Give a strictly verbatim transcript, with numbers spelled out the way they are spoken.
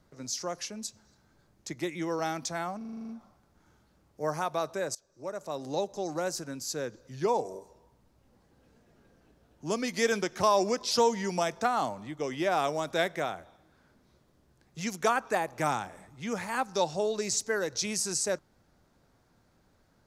of instructions to get you around town? Or how about this? What if a local resident said, yo, let me get in the car, we'll show you my town. You go, yeah, I want that guy. You've got that guy. You have the Holy Spirit. Jesus said,